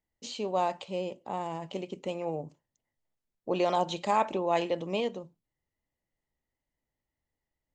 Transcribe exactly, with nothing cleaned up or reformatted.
Assistiu aque- a- aquele que tem o, o Leonardo DiCaprio, A Ilha do Medo?